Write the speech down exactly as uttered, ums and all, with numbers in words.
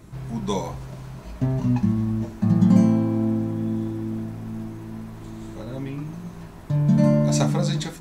o Dó. Para mim. Essa frase a gente já